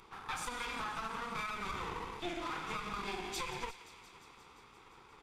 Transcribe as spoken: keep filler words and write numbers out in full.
असं काही वातावरण तयार होतं की भारतीयांमध्ये